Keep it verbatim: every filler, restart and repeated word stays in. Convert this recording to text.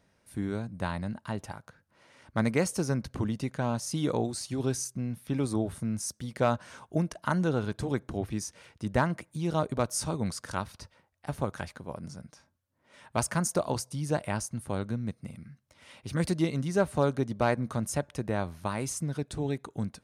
für deinen Alltag. Meine Gäste sind Politiker, C E Os, Juristen, Philosophen, Speaker und andere Rhetorikprofis, die dank ihrer Überzeugungskraft erfolgreich geworden sind. Was kannst du aus dieser ersten Folge mitnehmen? Ich möchte dir in dieser Folge die beiden Konzepte der weißen Rhetorik und